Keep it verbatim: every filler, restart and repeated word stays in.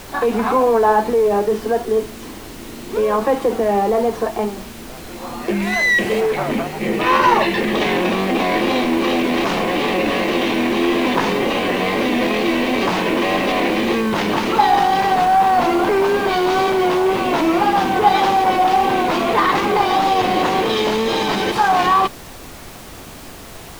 Et du coup, on l'a appelé euh, The Slot List. Et en fait, c'est euh, la lettre N.